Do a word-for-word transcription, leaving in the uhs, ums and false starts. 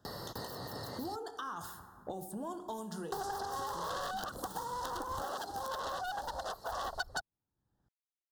One half of one hundred.